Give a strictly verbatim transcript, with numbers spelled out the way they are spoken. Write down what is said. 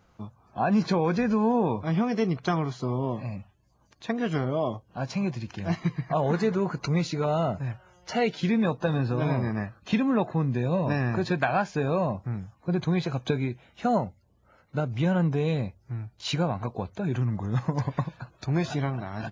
아니 저 어제도 아, 형이 된 입장으로서 네. 챙겨줘요. 아 챙겨드릴게요. 아 어제도 그 동해 씨가 네. 차에 기름이 없다면서 네네네. 기름을 넣고 온대요. 네네. 그래서 제가 나갔어요. 음. 근데 동해 씨가 갑자기 형 나 미안한데 음. 지갑 안 갖고 왔다 이러는 거예요. 동해 씨랑 나